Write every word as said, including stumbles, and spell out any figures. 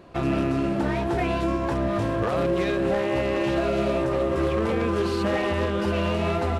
My friend, run your hand through the sand.